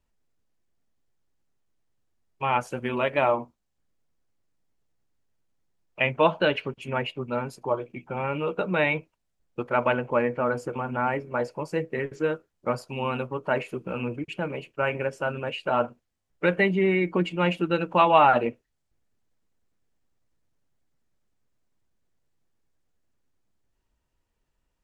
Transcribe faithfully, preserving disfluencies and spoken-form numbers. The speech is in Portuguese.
Massa, viu? Legal. É importante continuar estudando, se qualificando. Eu também estou trabalhando quarenta horas semanais, mas com certeza, próximo ano eu vou estar estudando justamente para ingressar no mestrado. Pretende continuar estudando qual área?